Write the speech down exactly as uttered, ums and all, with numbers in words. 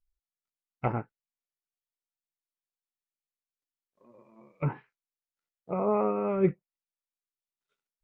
Ajá. Ay,